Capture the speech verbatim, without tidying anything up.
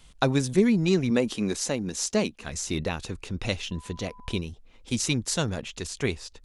I was very nearly making the same mistake, I said out of compassion for Jack Penny. He seemed so much distressed.